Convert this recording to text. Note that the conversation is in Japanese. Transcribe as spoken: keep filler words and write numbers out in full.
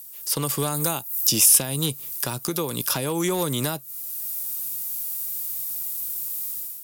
その不安が実際に学童に通うようになって